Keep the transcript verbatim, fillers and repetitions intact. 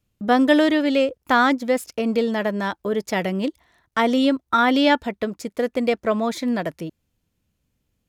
ബെംഗളൂരുവിലെ Taj west എൻഡിൽ നടന്ന ഒരു ചടങ്ങിൽ അലിയും ആലിയ ഭട്ടും ചിത്രത്തിന്റെ പ്രൊമോഷൻ നടത്തി.